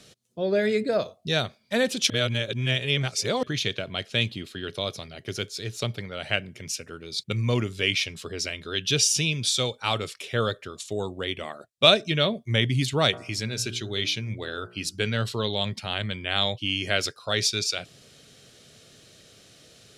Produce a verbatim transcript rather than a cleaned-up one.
Well, there you go. Yeah. And it's a ch- name out sale. I appreciate that, Mike. Thank you for your thoughts on that, because it's it's something that I hadn't considered as the motivation for his anger. It just seems so out of character for Radar. But, you know, maybe he's right. He's in a situation where he's been there for a long time, and now he has a crisis at